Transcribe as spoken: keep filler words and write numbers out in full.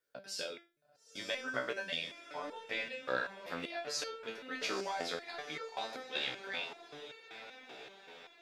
episode. You may remember the name Arnold Vandenberg from the episode with richer, wiser, happier author William Green.